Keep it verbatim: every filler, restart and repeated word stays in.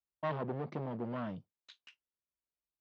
ọ bụ nwoke maọbụ nwaanyị.